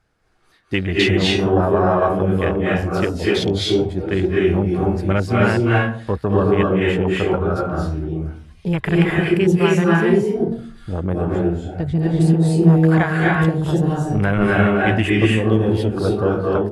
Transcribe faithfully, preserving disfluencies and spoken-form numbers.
Ty většinou dává poměrně oxu, že ty jeho zmrazíme, potom máme jednu šoukata. Jak rychlíky zvládáme? Velmi dobře. Takže nemusíme nějak chránit před mrazem. Ne, ne, ne, i když poměrně blízko tak